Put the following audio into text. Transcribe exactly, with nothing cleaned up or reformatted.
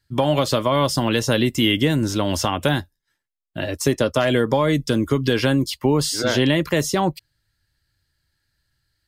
bon receveur si on laisse aller T. Higgins, là, on s'entend. Euh, tu sais, t'as Tyler Boyd, t'as une couple de jeunes qui poussent. Exact. J'ai l'impression que